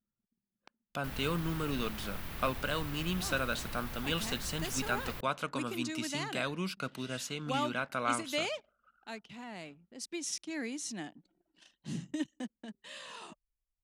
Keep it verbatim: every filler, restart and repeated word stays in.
Panteó número dotze. El preu mínim serà de setanta mil set-cents vuitanta-quatre coma vint-i-cinc euros que podrà ser millorat a l'alça. Okay, that's a bit scary, isn't it?